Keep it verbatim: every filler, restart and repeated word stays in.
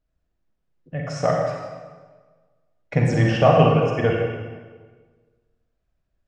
Exakt. Kennst du den Start oder willst du wieder?